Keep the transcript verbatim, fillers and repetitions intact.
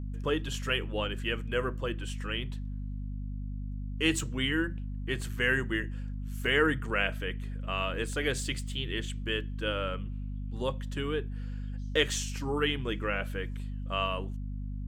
played Distraint one. If you have never played Distraint, it's weird. It's very weird. Very graphic. Uh, it's like a sixteen-ish bit um, look to it. Extremely graphic. Uh,